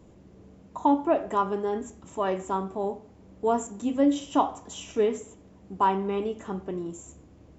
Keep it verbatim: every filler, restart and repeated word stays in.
corporate governance for example was given short shrifts by many companies